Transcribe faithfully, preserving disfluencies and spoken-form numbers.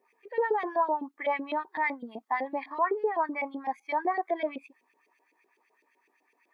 La película ganó un premio Annie al mejor guion de animación de la televisión.